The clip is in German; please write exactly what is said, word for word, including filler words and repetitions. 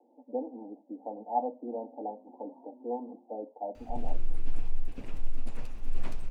wenden sich die von den Arbeitgebern verlangten Qualifikationen und Fähigkeiten an.